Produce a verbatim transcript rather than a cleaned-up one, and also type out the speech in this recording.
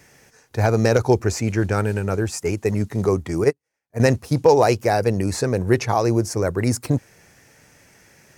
to have a medical procedure done in another state, then you can go do it. And then people like Gavin Newsom and rich Hollywood celebrities can